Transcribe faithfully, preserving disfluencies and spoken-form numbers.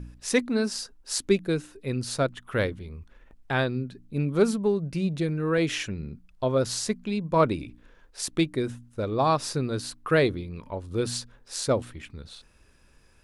Sickness speaketh in such craving, and invisible degeneration of a sickly body speaketh the larcenous craving of this selfishness.